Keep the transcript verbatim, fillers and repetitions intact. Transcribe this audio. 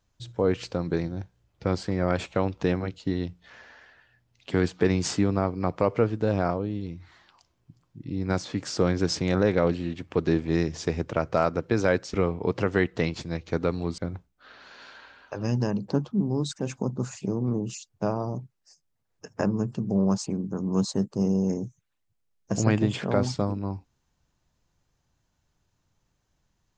esporte também, né? Então, assim, eu acho que é um tema que, que eu experiencio na, na própria vida real e, e nas ficções, assim, é legal de, de poder ver ser retratado, apesar de ser outra vertente, né, que é da música, né? É verdade, tanto músicas quanto filmes, tá? É muito bom, assim, pra você ter essa Uma questão. identificação, não.